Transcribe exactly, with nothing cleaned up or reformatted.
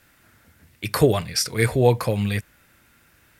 ikoniskt och ihågkomligt.